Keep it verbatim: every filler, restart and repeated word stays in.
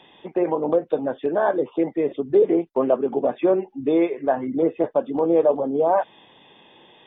de monumentos nacionales, gente de Sudere, con la preocupación de las iglesias patrimonio de la humanidad,